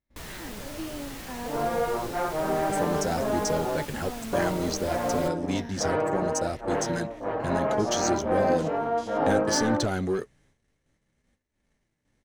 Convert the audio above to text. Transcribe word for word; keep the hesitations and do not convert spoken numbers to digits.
Performance athletes out that can help families that uh, lead these high performance athletes, and then and then coaches as well. And, and at the same time, we're